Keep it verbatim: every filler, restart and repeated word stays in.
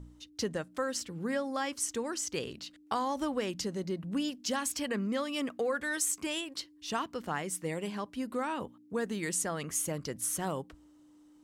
to the first real-life store stage, all the way to the did we just hit a million orders stage. Shopify's there to help you grow. Whether you're selling scented soap